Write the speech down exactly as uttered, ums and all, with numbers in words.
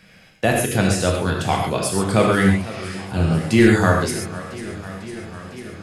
That's the kind of stuff we're going to talk about. So we're covering, I don't know, deer harvest,